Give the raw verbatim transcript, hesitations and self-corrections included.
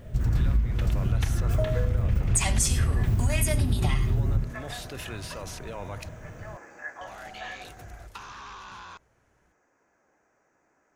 잠시 후 우회전입니다. måste frysas i avvaktan.